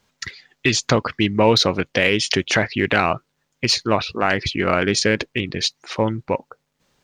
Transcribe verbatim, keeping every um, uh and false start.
It took me most of the days to track you down. It's not like you're listed in the phone book.